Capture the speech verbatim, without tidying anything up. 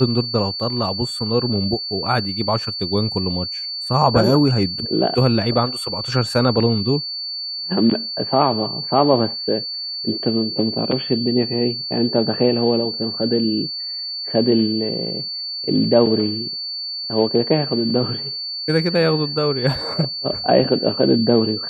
الدور ده لو طلع بص نار من بقه وقعد يجيب عشرة تجوان كل ماتش صعبة لا قوي لا هيدوها اللعيبة عنده سبعتاشر سنة بالون دور. هم- صعبة صعبة بس انت انت ما تعرفش الدنيا فيها ايه. يعني انت تخيل هو لو كان خد ال... خد ال... الدوري. هو كده كده هياخد الدوري. كده كده ياخدوا الدوري. هياخد خد الدوري